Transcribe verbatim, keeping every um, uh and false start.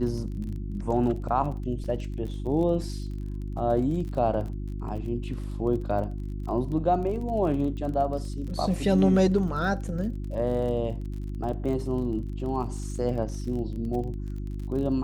eles vão no carro com sete pessoas. Aí, cara, a gente foi, cara. É uns lugares meio longe, a gente andava assim... Você enfia no meio do mato, né? É... Mas pensa, tinha uma serra assim, uns morros... Coisa